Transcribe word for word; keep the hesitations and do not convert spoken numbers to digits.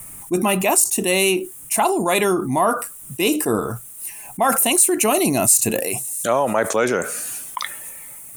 with my guest today, travel writer Mark Baker. Mark, thanks for joining us today. Oh, my pleasure.